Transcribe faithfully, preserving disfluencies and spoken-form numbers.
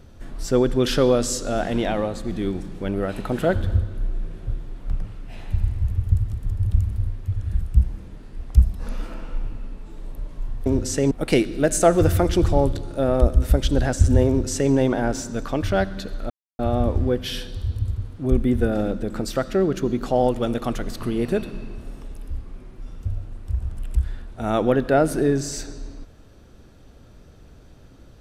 So it will show us uh, any errors we do when we write the contract. Same. Okay, let's start with a function called uh, the function that has the name, same name as the contract, uh, which will be the, the constructor, which will be called when the contract is created. Uh, what it does is